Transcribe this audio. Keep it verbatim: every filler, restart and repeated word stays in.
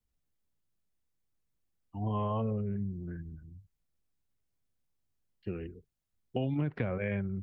Ôi, trời, ôm hết cả lên.